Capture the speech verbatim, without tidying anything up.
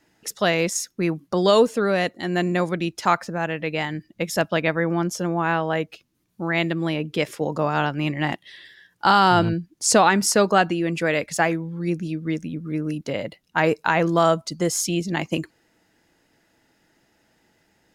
takes place, we blow through it, and then nobody talks about it again, except like every once in a while, like randomly a GIF will go out on the internet. Um, mm-hmm. So I'm so glad that you enjoyed it, because I really, really, really did. I, I loved this season, I think.